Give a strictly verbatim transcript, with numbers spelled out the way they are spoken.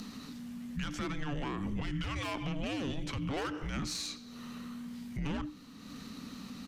Get that in your mind. We do not belong to darkness, nor